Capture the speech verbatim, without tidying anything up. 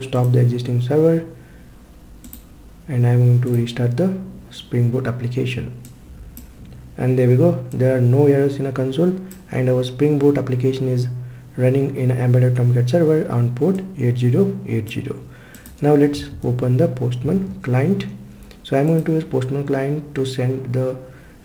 stop the existing server, and I'm going to restart the Spring Boot application. And there we go, there are no errors in a console, and our Spring Boot application is running in an embedded Tomcat server on port eight zero eight zero. Now let's open the Postman client. So I'm going to use Postman client to send the